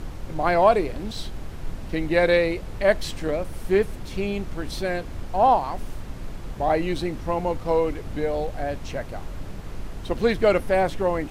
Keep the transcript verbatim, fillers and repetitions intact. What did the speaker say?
my audience can get a extra fifteen percent off by using promo code Bill at checkout. So please go to fast growing